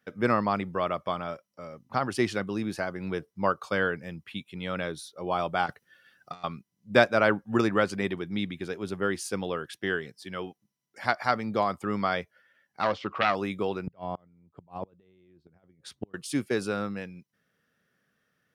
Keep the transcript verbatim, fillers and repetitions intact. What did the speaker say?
Vin Armani brought up on a, a conversation I believe he was having with Mark Claire and, and Pete Quinones a while back. Um, that that I really resonated with me because it was a very similar experience. You know, ha- having gone through my Aleister Crowley, Golden Dawn, Kabbalah days, and having explored Sufism and